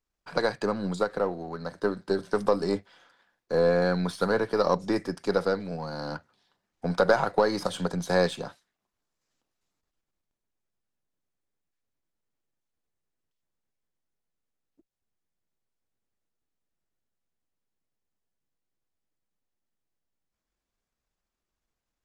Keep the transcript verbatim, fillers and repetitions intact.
محتاجة اهتمام ومذاكرة، وإنك ت- ت- تفضل إيه، آه، مستمر كده، أبديتد كده، فاهم، و- ومتابعها كويس عشان ما تنساهاش يعني.